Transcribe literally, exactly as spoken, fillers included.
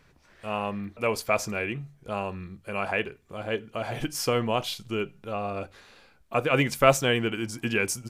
Um, that was fascinating, um, and I hate it. I hate I hate it so much that uh, I, th- I think it's fascinating that it's yeah it's